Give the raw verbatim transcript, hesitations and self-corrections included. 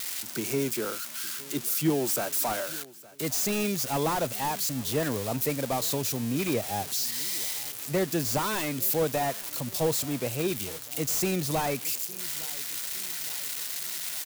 behavior, it fuels that fire. It seems a lot of apps in general, I'm thinking about social media apps, they're designed for that compulsory behavior. It seems like